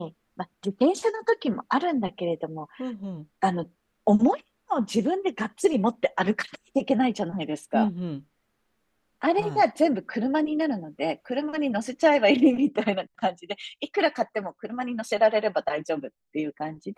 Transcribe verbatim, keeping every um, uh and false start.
まあ、自転車の時もあるんだけれども、うんうん、あの、重いのを自分でがっつり持って歩かなきゃいけないじゃないですか。うんうん、あれが全部車になるので、はい、車に乗せちゃえばいいみたいな感じで、いくら買っても車に乗せられれば大丈夫っていう感じで、